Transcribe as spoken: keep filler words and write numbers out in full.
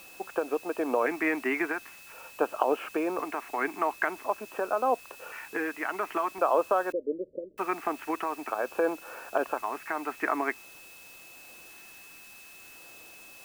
Dann wird mit dem neuen B N D-Gesetz das Ausspähen unter Freunden auch ganz offiziell erlaubt. Äh, die anderslautende Aussage der Bundeskanzlerin von zweitausenddreizehn, als herauskam, dass die Amerikaner